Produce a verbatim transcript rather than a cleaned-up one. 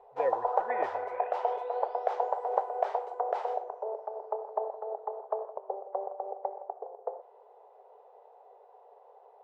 There were three of you then.